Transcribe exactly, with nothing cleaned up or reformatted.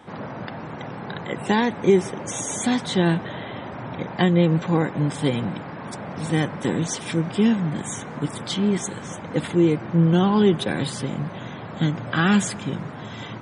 that is such a an important thing, that there's forgiveness with Jesus if we acknowledge our sin and ask Him